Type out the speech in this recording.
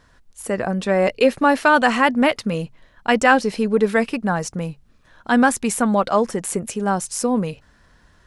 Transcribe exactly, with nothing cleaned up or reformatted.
said Andrea. "If my father had met me, I doubt if he would have recognized me. I must be somewhat altered since he last saw me."